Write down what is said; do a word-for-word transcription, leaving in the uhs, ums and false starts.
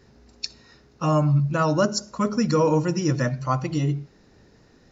Um, now let's quickly go over the event propagate